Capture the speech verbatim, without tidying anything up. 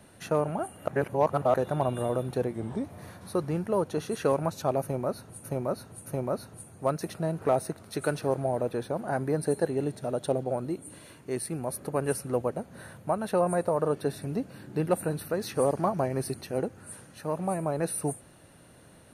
Shawarma అయితే మనం రావడం జరిగింది. సో దీంట్లో వచ్చేసి షవర్మాస్ చాలా famous famous famous one sixty nine classic chicken shawarma order చేసాం. అంబియన్స్ అయితే రియల్లీ చాలా చాలా బాగుంది. ఏసీ మస్తు పనిచేస్తుంది లోపల. మన షవర్మా అయితే ఆర్డర్ వచ్చేసింది. దీంట్లో ఫ్రెంచ్ ఫ్రైస్, షవర్మా, మైనస్ ఇచ్చాడు. Shawarma minus soup